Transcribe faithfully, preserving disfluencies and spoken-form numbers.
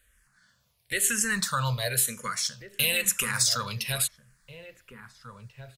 This is an internal medicine question, and it's gastrointestinal. And it's gastrointestinal.